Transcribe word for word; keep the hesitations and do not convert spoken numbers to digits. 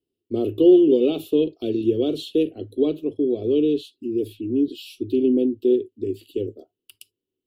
Marcó un golazo al llevarse a cuatro jugadores y definir sutilmente de izquierda.